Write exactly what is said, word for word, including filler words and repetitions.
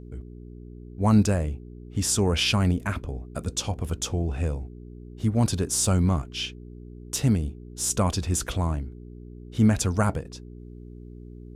One day, he saw a shiny apple at the top of a tall hill. He wanted it so much. Timmy started his climb. He met a rabbit.